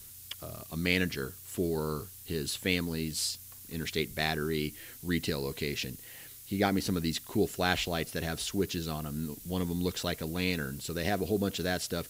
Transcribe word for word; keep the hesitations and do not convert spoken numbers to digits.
uh, a manager for his family's Interstate Battery retail location. He got me some of these cool flashlights that have switches on them. One of them looks like a lantern. So they have a whole bunch of that stuff.